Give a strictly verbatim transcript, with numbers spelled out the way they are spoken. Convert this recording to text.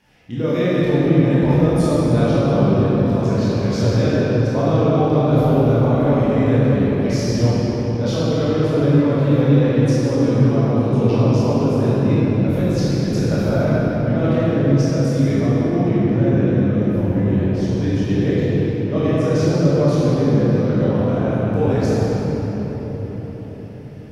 Il aurait détourné une importante somme d'argent dans le but de transactions personnelles. Cependant, le montant de la fraude n'a pas encore été établi avec précision. La Chambre de commerce de Manicoki a donné la Gatineau un document contre d'urgence vendredi dernier afin de discuter de cette affaire. Une enquête administrative est en cours et une plainte a également été formulée à la Sûreté du Québec. L'organisation n'a pas souhaité émettre de commentaires pour l'instant.